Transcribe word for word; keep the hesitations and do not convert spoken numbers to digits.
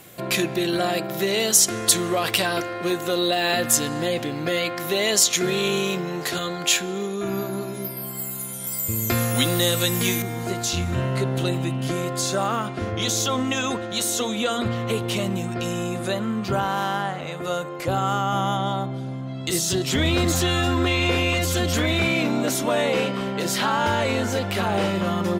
Could be like this, to rock out with the lads and maybe make this dream come true. We never knew that you could play the guitar. You're so new, you're so young. Hey, can you even drive a car? It's a dream to me, it's a dream this way, as high as a kite on a